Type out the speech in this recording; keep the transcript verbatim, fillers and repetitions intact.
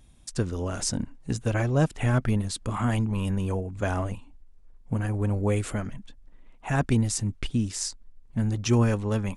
of the lesson is that I left happiness behind me in the old valley when I went away from it. Happiness and peace and the joy of living.